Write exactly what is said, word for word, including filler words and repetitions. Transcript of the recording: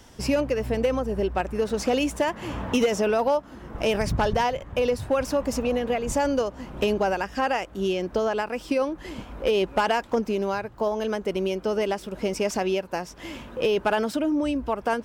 Que defendemos desde el Partido Socialista y desde luego eh, respaldar el esfuerzo que se vienen realizando en Guadalajara y en toda la región eh, para continuar con el mantenimiento de las urgencias abiertas. Eh, para nosotros es muy importante